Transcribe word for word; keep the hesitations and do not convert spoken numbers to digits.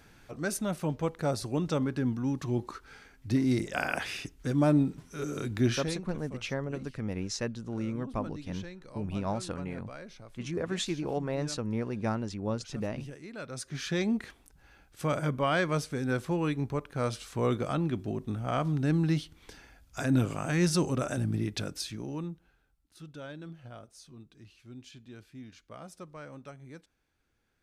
Messner vom Podcast Runter mit dem Blutdruck. Subsequently, the chairman of the committee said to the leading Republican, whom he also knew, "Did you ever see the old man so nearly gone as he was today?" Das Geschenk herbei, was wir in der vorigen Podcast-Folge angeboten haben, nämlich eine Reise oder eine Meditation zu deinem Herz. Und ich wünsche dir viel Spaß dabei und danke jetzt.